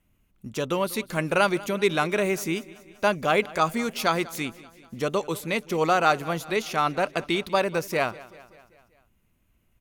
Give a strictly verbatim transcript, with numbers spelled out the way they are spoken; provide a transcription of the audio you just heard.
ਜਦੋਂ ਅਸੀਂ ਖੰਡਰਾਂ ਵਿੱਚੋਂ ਦੀ ਲੰਘ ਰਹੇ ਸੀ ਤਾਂ ਗਾਈਡ ਕਾਫ਼ੀ ਉਤਸ਼ਾਹਿਤ ਸੀ ਜਦੋਂ ਉਸਨੇ ਚੋਲਾ ਰਾਜਵੰਸ਼ ਦੇ ਸ਼ਾਨਦਾਰ ਅਤੀਤ ਬਾਰੇ ਦੱਸਿਆ।